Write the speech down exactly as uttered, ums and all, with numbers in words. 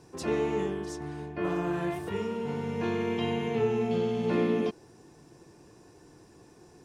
tears my feet.